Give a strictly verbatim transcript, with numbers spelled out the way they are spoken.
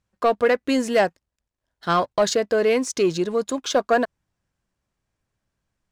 कपडे पिंजल्यात. हांव अशे तरेन स्टेजीर वचूंक शकना.